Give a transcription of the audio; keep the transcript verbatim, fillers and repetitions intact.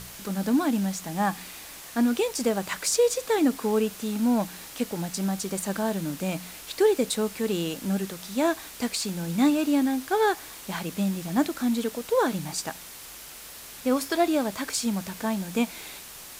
ことなどもありましたが、あの現地ではタクシー自体のクオリティも結構まちまちで差があるので、一人で長距離乗るときやタクシーのいないエリアなんかはやはり便利だなと感じることはありました。でオーストラリアはタクシーも高いので、